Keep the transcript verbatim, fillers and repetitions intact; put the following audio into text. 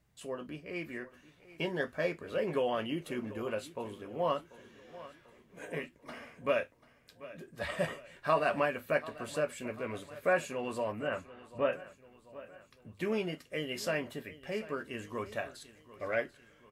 sort of behavior in their papers. They can go on YouTube and do it, I suppose they want. But how that might affect the perception of them as a professional is on them. But doing it in a scientific paper is grotesque, all right?